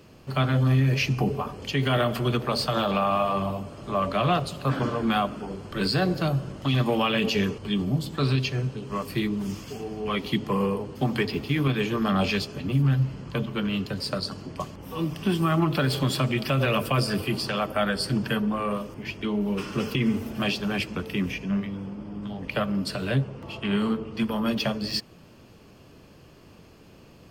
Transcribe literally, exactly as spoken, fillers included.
care mai e și Popa. Cei care am făcut deplasarea la, la Galați, toată lumea prezentă. Mâine vom alege primul unsprezece, deci va fi o echipă competitivă, deci nu menajez pe nimeni, pentru că ne interesează cupa. Am pus mai multă responsabilitate la faze fixe la care suntem, nu știu, plătim, meci de meci plătim și nu, nu chiar nu înțeleg. Și eu, din moment ce am zis